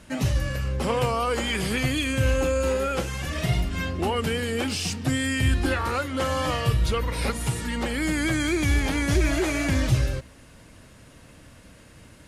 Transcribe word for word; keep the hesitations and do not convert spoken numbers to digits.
هاي هي وانيش بيدي على جرح السنين.